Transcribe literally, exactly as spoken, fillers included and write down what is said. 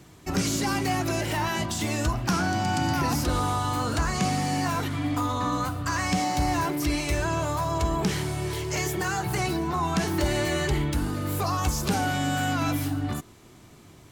Wish I never had you. Oh, 'cause all I am, all I am to you is nothing more than false love.